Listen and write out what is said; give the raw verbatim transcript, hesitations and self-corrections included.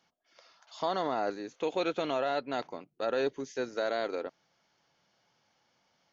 خانم عزیز، تو خودتو ناراحت نکن، برای پوستت ضرر داره.